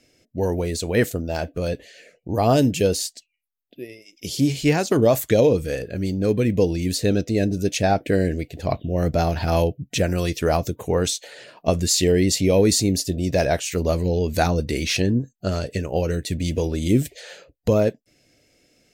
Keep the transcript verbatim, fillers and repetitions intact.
we're ways away from that. But Ron just, he he has a rough go of it. I mean, nobody believes him at the end of the chapter, and we can talk more about how generally throughout the course of the series, he always seems to need that extra level of validation uh, in order to be believed. But